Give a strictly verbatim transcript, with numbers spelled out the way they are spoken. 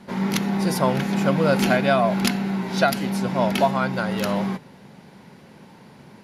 自从全部的材料下去之后，包含奶油、